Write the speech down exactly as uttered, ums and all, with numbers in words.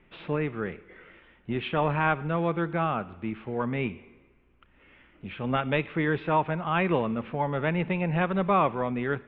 slavery. You shall have no other gods before me. You shall not make for yourself an idol in the form of anything in heaven above, or on the earth